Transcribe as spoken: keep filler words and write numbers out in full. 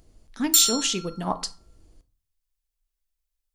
I'm sure she would not.